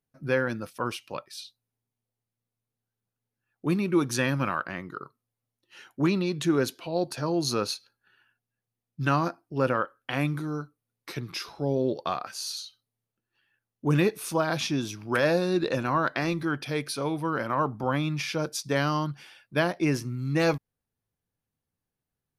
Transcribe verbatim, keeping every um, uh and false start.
there in the first place. We need to examine our anger. We need to, as Paul tells us, not let our anger control us. When it flashes red and our anger takes over and our brain shuts down, that is never